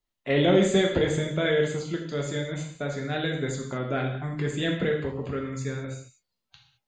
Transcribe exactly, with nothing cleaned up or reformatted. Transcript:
El Oise presenta diversas fluctuaciones estacionales de su caudal, aunque siempre poco pronunciadas.